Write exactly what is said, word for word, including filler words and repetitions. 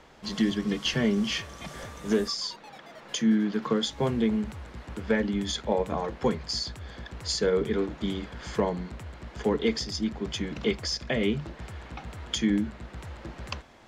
to do is we're going to change this to the corresponding values of our points. So it'll be from for x is equal to xa to